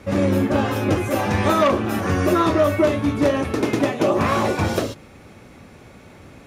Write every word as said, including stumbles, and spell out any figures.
Oh, come on, bro, Frankie Jeff.